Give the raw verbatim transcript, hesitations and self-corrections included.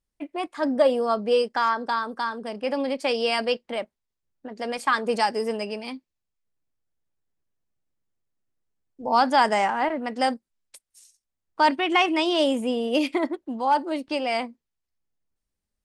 मैं थक गई हूँ अब ये काम काम काम करके, तो मुझे चाहिए अब एक ट्रिप। मतलब मैं शांति चाहती हूँ जिंदगी में। बहुत ज्यादा यार, मतलब कॉर्पोरेट लाइफ नहीं है इजी। बहुत मुश्किल है।